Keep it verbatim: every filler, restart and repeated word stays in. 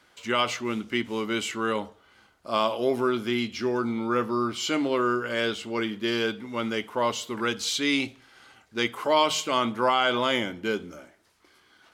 Joshua and the people of Israel uh, over the Jordan River, similar as what he did when they crossed the Red Sea. They crossed on dry land, didn't they?